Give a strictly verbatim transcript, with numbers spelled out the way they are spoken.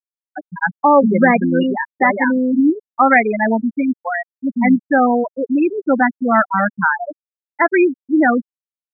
Already, Stephanie. Yeah. Already, and I won't be paying for it. Mm-hmm. And so it made me go back to our archive every, you know,